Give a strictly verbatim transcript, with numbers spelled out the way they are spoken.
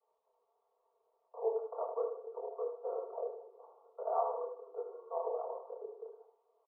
Corpus Tablet is also fabricated, but our version does not allow us to edit it.